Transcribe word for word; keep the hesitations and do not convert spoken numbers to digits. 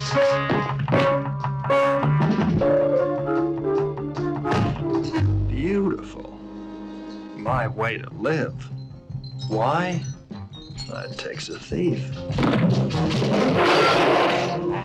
Beautiful. My way to live. Why? That takes a thief.